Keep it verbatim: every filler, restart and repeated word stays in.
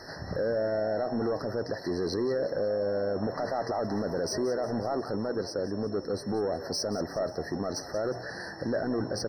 رغم الوقفات الاحتجاجية، مقاطعة العودة المدرسية، رغم غلق المدرسة لمدة أسبوع في السنة الفارطة في مارس الفارط، إلا أنه للأسف